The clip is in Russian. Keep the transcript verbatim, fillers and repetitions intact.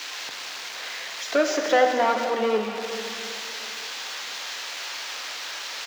Что сыграть на укулеле?